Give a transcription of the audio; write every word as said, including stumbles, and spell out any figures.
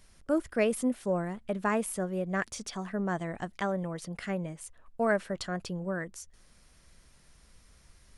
Both Grace and Flora advised Sylvia not to tell her mother of Eleanor's unkindness or of her taunting words.